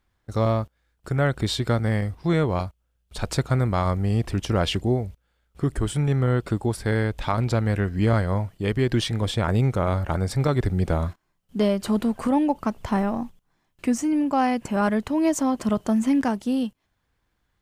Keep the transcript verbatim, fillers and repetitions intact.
제가 그날 그 시간에 후회와 자책하는 마음이 들 줄 아시고 그 교수님을 그곳에 다한 자매를 위하여 예비해 두신 것이 아닌가라는 생각이 듭니다. 네, 저도 그런 것 같아요. 교수님과의 대화를 통해서 들었던 생각이